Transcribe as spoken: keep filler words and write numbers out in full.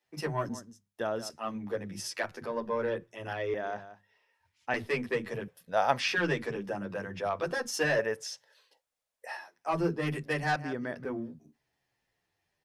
Tim Hortons does, I'm going to be skeptical about it, and I, uh, I think they could have. I'm sure they could have done a better job. But that said, it's other they'd they'd have the Amer- the